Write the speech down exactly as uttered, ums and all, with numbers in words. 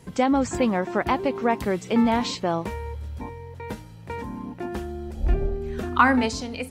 demo singer for Epic Records in Nashville. Our mission is